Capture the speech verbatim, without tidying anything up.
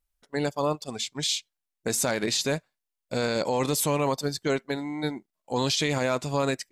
öğretmeniyle falan tanışmış vesaire işte. Ee, orada sonra matematik öğretmeninin onun şeyi hayata falan etki,